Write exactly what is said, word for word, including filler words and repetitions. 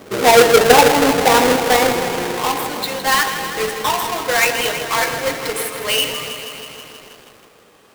Okay, the lovely family friends also do that. There's also a variety of artwork displayed